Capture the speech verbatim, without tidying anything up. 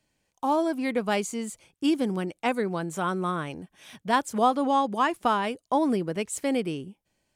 all of your devices, even when everyone's online. That's wall-to-wall Wi-Fi only with Xfinity.